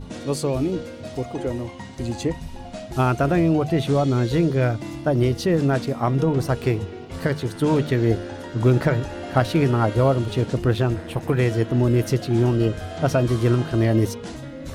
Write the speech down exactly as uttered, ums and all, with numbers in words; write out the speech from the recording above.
我说你过过着呢，自己吃。啊，当然我最喜欢南京个，但你吃那就安东个 sake， 开始做这个滚开，开始那叫我们吃个不像巧克力这么你吃起用的，那三只鸡肉可能也是。